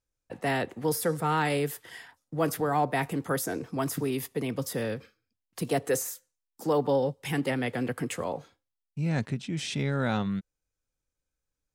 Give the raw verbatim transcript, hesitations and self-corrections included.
that will survive once we're all back in person, once we've been able to, to get this global pandemic under control. Yeah. Could you share um,